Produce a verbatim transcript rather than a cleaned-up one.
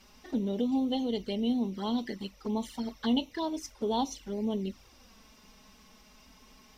އެއަށް ނުރުހުންވެހުރެ ދެމީހުން ވާހަކަ ދެއްކުމަށްފަހު އަނެއްކާވެސް ކުލާސްރޫމުން ނިވި